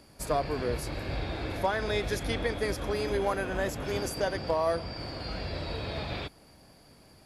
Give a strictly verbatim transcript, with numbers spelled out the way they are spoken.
Stop reverse. Finally, just keeping things clean. We wanted a nice clean aesthetic bar.